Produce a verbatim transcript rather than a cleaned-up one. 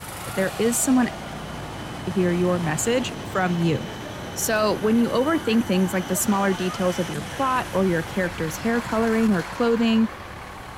But there is someone to hear your message from you. So when you overthink things like the smaller details of your plot or your character's hair coloring or clothing,